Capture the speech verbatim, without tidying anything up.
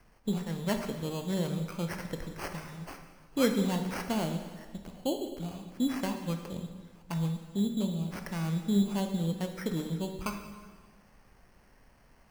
He had a wretched little room close to the pigsties. Here he had to stay, but the whole day he sat working, and when evening was come he had made a pretty little pot.